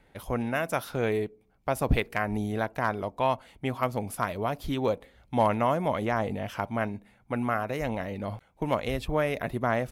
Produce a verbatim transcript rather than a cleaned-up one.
คนน่าจะเคยประสบเหตุการณ์นี้ละกันแล้วก็มีความสงสัยว่าคีย์เวิร์ดหมอน้อยหมอใหญ่นะครับมันมันมาได้ยังไงเนาะคุณหมอเอช่วยอธิบายให้